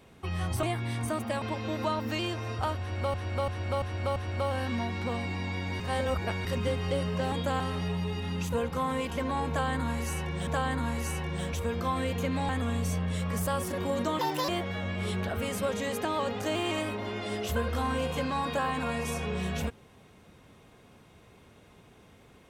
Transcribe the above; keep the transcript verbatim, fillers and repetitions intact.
Sans terre pour pouvoir vivre. Ah, bo, bo, bo, bo, bo, et mon pote. Alors la crédit des tentars. J'veux le grand huit, les montagnes russes. Montagnes russes. J'veux le grand huit, les montagnes russes. Que ça secoue dans le clip. Que la vie soit juste un road trip. J'veux le grand huit, les montagnes russes.